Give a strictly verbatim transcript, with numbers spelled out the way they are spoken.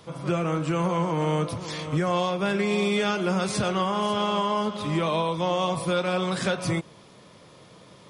درجات یا ولی الحسنات یا غافر الخطیئات